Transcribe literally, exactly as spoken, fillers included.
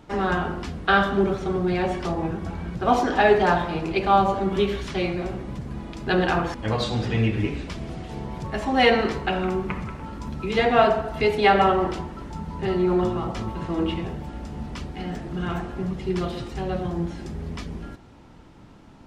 me aangemoedigd om bij jou te komen. Dat was een uitdaging. Ik had een brief geschreven naar mijn ouders. En wat stond er in die brief? Het stond in, um, jullie hebben veertien jaar lang een jongen gehad, een zoontje. En, maar ik moet jullie wat vertellen, want